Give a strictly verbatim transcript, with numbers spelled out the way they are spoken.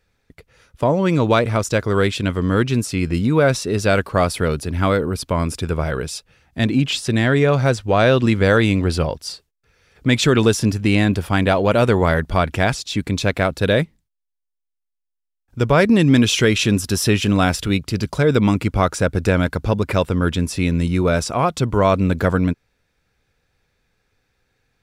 Following a White House declaration of emergency, the U S is at a crossroads in how it responds to the virus, and each scenario has wildly varying results. Make sure to listen to the end to find out what other Wired podcasts you can check out today. The Biden administration's decision last week to declare the monkeypox epidemic a public health emergency in the U S ought to broaden the government